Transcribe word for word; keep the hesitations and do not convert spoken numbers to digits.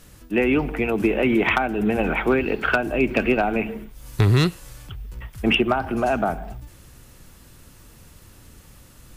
لا يمكن بأي حال من الأحوال إدخال أي تغيير عليه. امم امشي معك الماء أبعد.